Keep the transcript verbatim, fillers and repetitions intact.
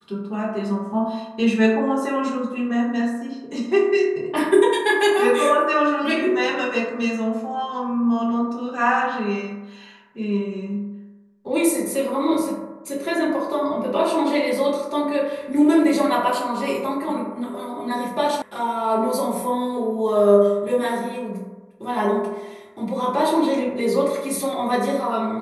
Surtout toi, tes enfants et je vais commencer aujourd'hui même, merci. Je vais commencer aujourd'hui Oui. même avec mes enfants, mon entourage et et Oui, c'est c'est vraiment, c'est c'est très important. On ne peut pas changer les autres tant que nous-mêmes déjà on n'a pas changé et tant qu'on on n'arrive pas à changer à nos enfants ou euh, le mari. Ou, voilà, donc on ne pourra pas changer les les autres qui sont, on va dire, euh,